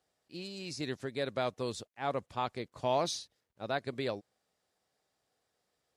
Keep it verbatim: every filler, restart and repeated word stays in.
Easy to forget about those out-of-pocket costs. Now, that could be a